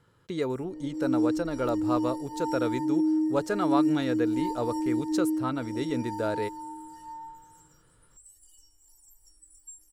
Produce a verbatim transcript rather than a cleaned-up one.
ಭಟ್ಟಿಯವರು ಈತನ ವಚನಗಳ ಭಾವ ಉಚ್ಚತರವಿದ್ದು ವಚನವಾಙ್ಮಯದಲ್ಲಿ ಅವಕ್ಕೆ ಉಚ್ಛಸ್ಥಾನವಿದೆ ಎಂದಿದ್ದಾರೆ.